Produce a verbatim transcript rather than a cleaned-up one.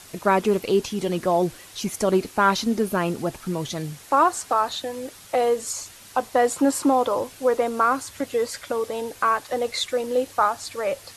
A graduate of A T Donegal, she studied fashion design with promotion. Fast fashion is a business model where they mass produce clothing at an extremely fast rate.